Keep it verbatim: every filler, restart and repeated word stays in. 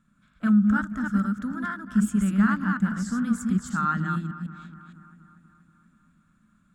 È un portafortuna che si regala a persone speciali.